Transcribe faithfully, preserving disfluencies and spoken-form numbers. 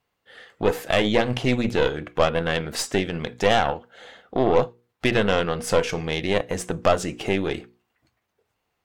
with a young Kiwi dude by the name of Stephen McDowell, or better known on social media as the Buzzy Kiwi.